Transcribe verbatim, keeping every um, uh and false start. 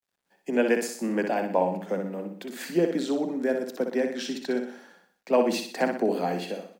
in der letzten mit einbauen können. Und vier Episoden wären jetzt bei der Geschichte, glaube ich, temporeicher.